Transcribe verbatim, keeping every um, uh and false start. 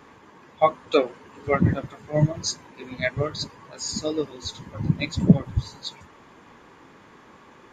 Hoctor departed after four months, leaving Edwards as solo host for the next quarter-century.